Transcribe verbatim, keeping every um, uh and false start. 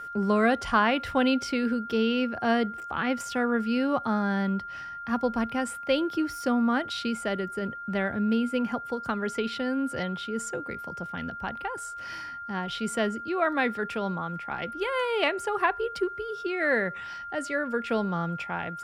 Laura Ty twenty-two, who gave a five-star review on Apple Podcasts. Thank you so much. She said it's an they're amazing, helpful conversations, and she is so grateful to find the podcasts. Uh, she says, you are my virtual mom tribe. Yay! I'm so happy to be here as your virtual mom tribe.